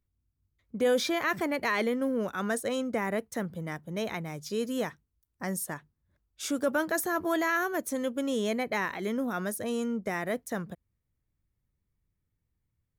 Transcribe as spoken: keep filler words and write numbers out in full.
Da yaushe aka naɗa Ali Nuhu a matsayin daraktan fina-finai a Najeriya? Amsa: Shugaban ƙasa Bola Ahmed Tinubu ne ya naɗa Ali Nuhu a matsayin daraktan fina-finai.